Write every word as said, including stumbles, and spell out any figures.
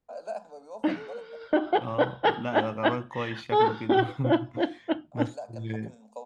لا ما بيوفر البلد بقى. اه لا ده قرار كويس شكله كده. بس لا كان حاكم